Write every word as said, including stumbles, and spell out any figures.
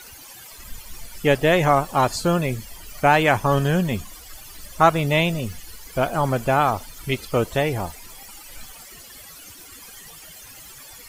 Yadeha asuni vayahonuni, havineni va'elmadah mitzvoteha.